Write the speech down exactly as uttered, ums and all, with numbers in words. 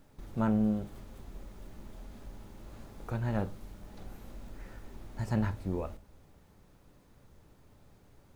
มันก็น่าจะน่าจะหนักอยู่อะ